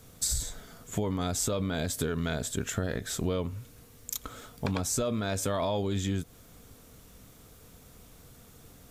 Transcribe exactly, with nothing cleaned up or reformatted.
for my Submaster master tracks. Well, on my Submaster, I always use